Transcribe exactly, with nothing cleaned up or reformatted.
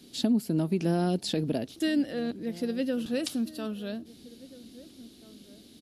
Trzemu synowi dla trzech braci. Syn, jak się dowiedział, że jestem w ciąży,